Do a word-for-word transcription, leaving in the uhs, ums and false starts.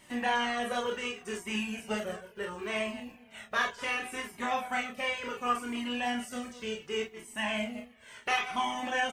And eyes of a big disease with a little name. By chance his girlfriend came across a needle and soon she did the same. Back home